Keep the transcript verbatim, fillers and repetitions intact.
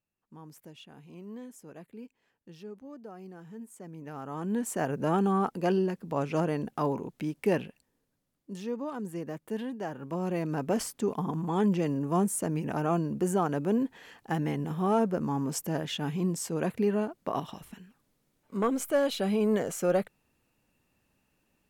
مامۆستا شاهین سورکلی جبو داینا هند سمیناران سردانا گلک باجارن اوروپی کر. جبو ام زیدتر درباره مبست و آمانجن وان سمیناران بزانبن امنها به مامۆستا شاهین سورکلی را با آخافن. مامۆستا شاهین سورکلی